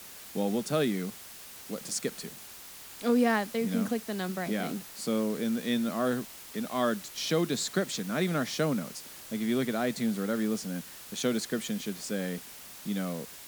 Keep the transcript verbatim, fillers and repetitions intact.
Well, we'll tell you what to skip to. Oh yeah, there you, you can know? click the number. I yeah. think. So in in our in our show description, not even our show notes. Like if you look at iTunes or whatever you listen to, the show description should say, you know,